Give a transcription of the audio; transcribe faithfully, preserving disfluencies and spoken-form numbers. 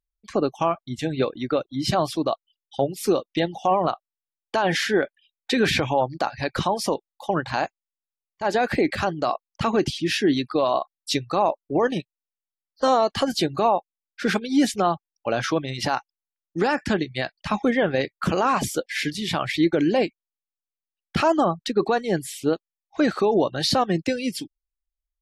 拓的框已经有一个一像素的红色边框了。但是这个时候我们打开 console 控制台，大家可以看到它会提示一个警告 warning。那它的警告是什么意思呢？我来说明一下。React 里面它会认为 class 实际上是一个类，它呢这个关键词会和我们上面定义组